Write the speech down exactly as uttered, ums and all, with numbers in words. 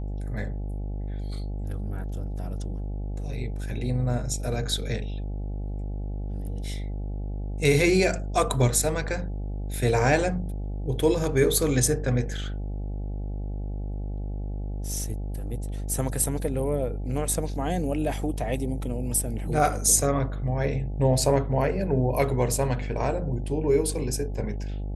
تمام. جاوب مع أتلانتا على طول. طيب خلينا أسألك سؤال. ماشي. إيه هي أكبر سمكة في العالم وطولها بيوصل لستة متر؟ ستة متر. سمكة سمكة اللي هو نوع سمك معين ولا حوت عادي؟ ممكن أقول مثلا الحوت أو لا، كده. سمك معين، نوع سمك معين، وأكبر سمك في العالم وطوله يوصل لستة متر.